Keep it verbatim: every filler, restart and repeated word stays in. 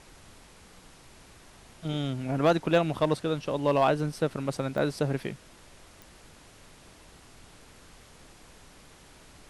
امم يعني بعد الكليه لما اخلص كده ان شاء الله، لو عايز نسافر مثلا، انت عايز تسافر فين؟